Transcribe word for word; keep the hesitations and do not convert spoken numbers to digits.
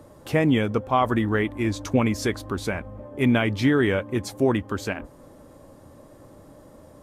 Kenya, the poverty rate is twenty-six percent. In Nigeria, it's forty percent.